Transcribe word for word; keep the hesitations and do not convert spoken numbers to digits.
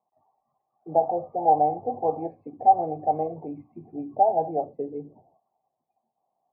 Da questo momento può dirsi canonicamente istituita la diocesi.